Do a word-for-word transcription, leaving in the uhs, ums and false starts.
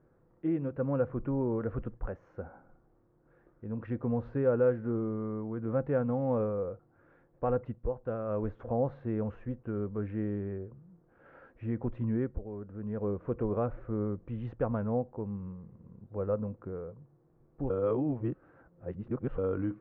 et notamment la photo, la photo de presse. Et donc j'ai commencé à l'âge de, ouais, de vingt et un ans euh, par la petite porte à Ouest France, et ensuite euh, bah, j'ai j'ai continué pour devenir euh, photographe euh, pigiste permanent, comme voilà donc euh, pour euh, oui.